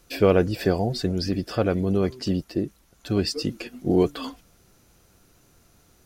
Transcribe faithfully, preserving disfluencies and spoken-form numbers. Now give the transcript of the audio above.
fera la différence et nous évitera la mono-activité, touristique ou autre.